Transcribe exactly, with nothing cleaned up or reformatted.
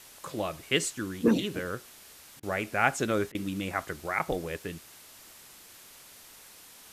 club history either, right? That's another thing we may have to grapple with. And